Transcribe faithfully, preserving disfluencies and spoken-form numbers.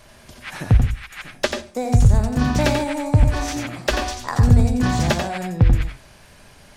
There's something I mentioned.